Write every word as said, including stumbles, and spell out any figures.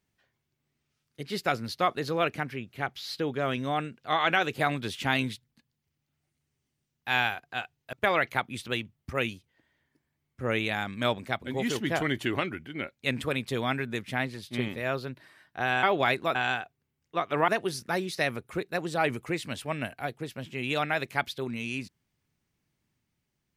it just doesn't stop. There's a lot of country cups still going on. I know the calendar's changed. Uh, uh, a Ballarat Cup used to be pre pre um, Melbourne Cup. And it used to be twenty-two hundred, didn't it? In twenty-two hundred, they've changed it to two thousand. Mm. Uh, oh wait, like uh, like the that was they used to have a that was over Christmas, wasn't it? Oh, Christmas, New Year. I know the Cup's still New Year's.